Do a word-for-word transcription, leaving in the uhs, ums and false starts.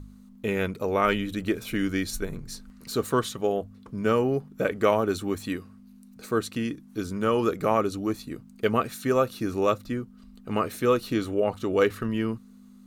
and allow you to get through these things. So first of all, know that God is with you. The first key is know that God is with you. It might feel like He has left you. It might feel like He has walked away from you.